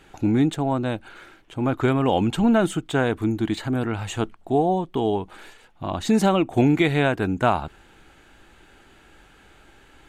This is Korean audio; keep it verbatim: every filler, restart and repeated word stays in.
국민청원에 정말 그야말로 엄청난 숫자의 분들이 참여를 하셨고 또 어, 신상을 공개해야 된다.